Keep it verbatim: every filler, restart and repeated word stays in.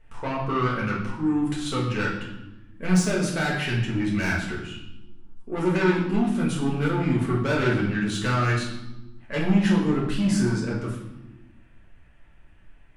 proper and approved subject, and a satisfaction to his masters. Or the very infants will know you for better than your disguise, and we shall go to pieces at the